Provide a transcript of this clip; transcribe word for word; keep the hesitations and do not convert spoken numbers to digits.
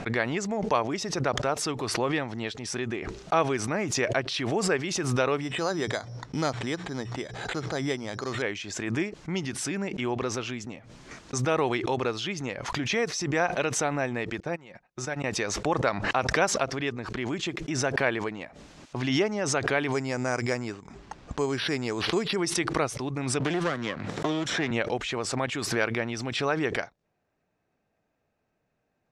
организму повысить адаптацию к условиям внешней среды. А вы знаете, от чего зависит здоровье человека? Наследственности, состояния окружающей среды, медицины и образа жизни. Здоровый образ жизни включает в себя рациональное питание, занятия спортом, отказ от вредных привычек и закаливание. Влияние закаливания на организм. Повышение устойчивости к простудным заболеваниям, улучшение общего самочувствия организма человека.